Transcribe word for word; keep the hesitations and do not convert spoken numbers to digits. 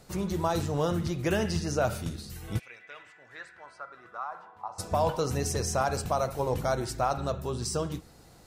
Fim de mais de um ano de grandes desafios. Enfrentamos com responsabilidade as pautas necessárias para colocar o Estado na posição de